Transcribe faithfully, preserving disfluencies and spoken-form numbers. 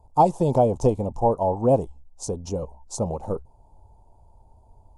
"I think I have taken a part already," said Joe, somewhat hurt.